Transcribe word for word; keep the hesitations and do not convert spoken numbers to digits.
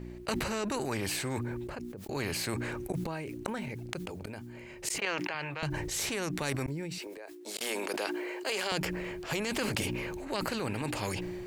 ꯑꯐꯕ ꯑꯣꯏꯔꯁꯨ ꯐꯠꯇꯕ ꯑꯣꯏꯔꯁꯨ ꯎꯄꯥꯏ ꯑꯃꯍꯦꯛꯇ ꯇꯧꯗꯨꯅ ꯁꯦꯜ ꯇꯥꯟꯕ ꯁꯦꯜ ꯄꯥꯏꯕ ꯃꯤꯑꯣꯏꯁꯤꯡꯗ ꯌꯦꯡꯕꯗ ꯑꯩꯍꯥꯛ ꯍꯩꯅꯗꯕꯒꯤ ꯋꯥꯈꯜꯂꯣꯟ ꯑꯃ ꯐꯥꯎꯏ꯫